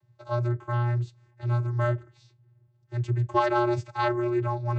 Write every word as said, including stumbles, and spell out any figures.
other crimes and other murders. And to be quite honest, I really don't want to